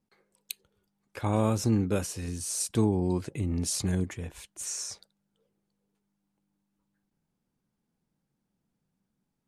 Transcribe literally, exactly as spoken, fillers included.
Cars and buses stalled in snowdrifts.